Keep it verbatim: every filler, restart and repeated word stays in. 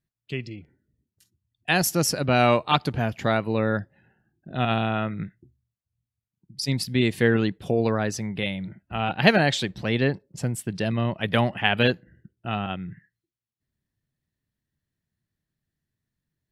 K D asked us about Octopath Traveler. Um, seems to be a fairly polarizing game. Uh, I haven't actually played it since the demo. I don't have it. Um,